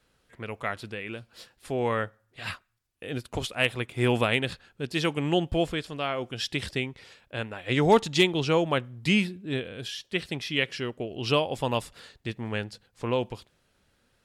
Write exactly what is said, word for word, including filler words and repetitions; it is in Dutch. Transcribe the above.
met elkaar te delen. Voor, ja, en het kost eigenlijk heel weinig. Het is ook een non-profit, vandaar ook een stichting. En nou ja, je hoort de jingle zo, maar die uh, stichting C X Circle zal vanaf dit moment voorlopig